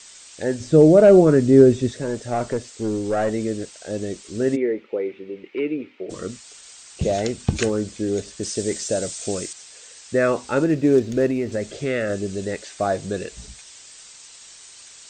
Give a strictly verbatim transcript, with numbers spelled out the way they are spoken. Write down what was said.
And so what I want to do is just kind of talk us through writing an, an, a linear equation in any form, okay, going through a specific set of points. Now, I'm going to do as many as I can in the next five minutes.